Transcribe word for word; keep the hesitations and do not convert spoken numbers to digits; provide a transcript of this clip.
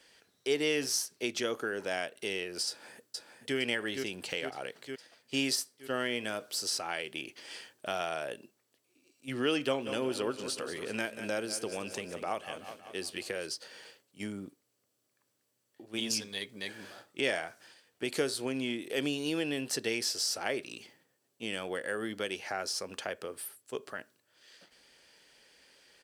It is a Joker that is doing everything chaotic. He's throwing up society. Uh, you really don't know his origin story, and that and that is the one thing about him, is because you. He's an enigma. Yeah, because when you, I mean, even in today's society, you know, where everybody has some type of footprint,